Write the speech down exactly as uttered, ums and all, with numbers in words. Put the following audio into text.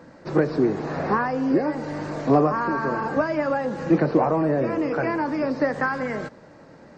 Expressway. Haye. Laba sano. Waaya waaya. Ninkaas waa caroonaya. Kan adiga intee kaale.